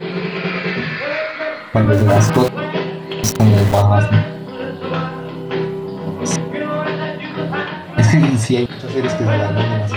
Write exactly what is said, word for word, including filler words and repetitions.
Wenn wir ganz kurz barrasen. Sí, hay muchas series que se la ven demasiado.